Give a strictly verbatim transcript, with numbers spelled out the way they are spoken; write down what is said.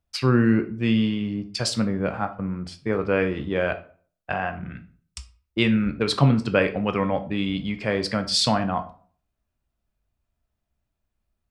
through the testimony that happened the other day, yeah, um, in there was Commons debate on whether or not the U K is going to sign up